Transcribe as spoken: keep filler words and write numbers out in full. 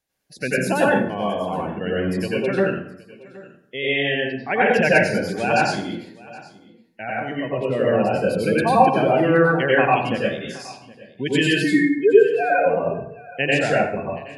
spend some time on during these Skillbook tournaments. And I got a text message last week after we published our last episode and talked about your air hockey techniques, which is to and trap them.